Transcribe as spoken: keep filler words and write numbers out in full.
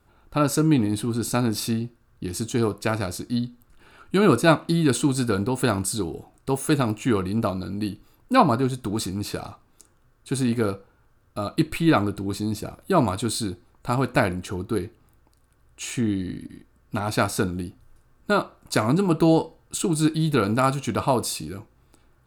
他的生命灵数是三十七，也是最后加起来是一。拥有这样一的数字的人都非常自我，都非常具有领导能力，要么就是独行侠，就是一个呃一匹狼的独行侠，要么就是他会带领球队去拿下胜利。那讲了这么多数字一的人，大家就觉得好奇了，